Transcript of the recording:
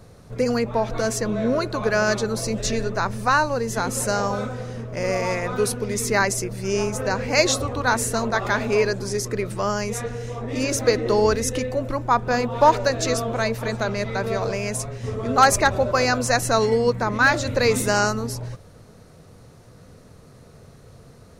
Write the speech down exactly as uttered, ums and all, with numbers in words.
Tem uma importância muito grande no sentido da valorização é, dos policiais civis, da reestruturação da carreira dos escrivães e inspetores, que cumprem um papel importantíssimo para o enfrentamento da violência. E nós que acompanhamos essa luta há mais de três anos,